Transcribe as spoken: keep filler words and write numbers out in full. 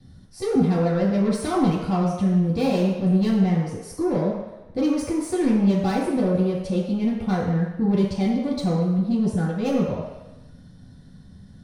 Soon, however, there were so many calls during the day when the young man was at school that he was considering the advisability of taking in a partner who would attend to the towing when he was not available.